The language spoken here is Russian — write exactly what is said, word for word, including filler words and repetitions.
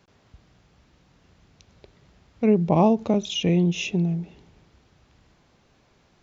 рыбалка с женщинами